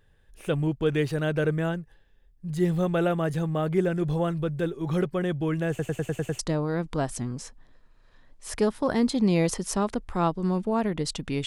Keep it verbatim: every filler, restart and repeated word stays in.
समुपदेशनादरम्यान जेव्हा मला माझ्या मागील अनुभवांबद्दल उघडपणे बोलण्यास Bestower of blessings. Skillful engineers had solved the problem of water distribution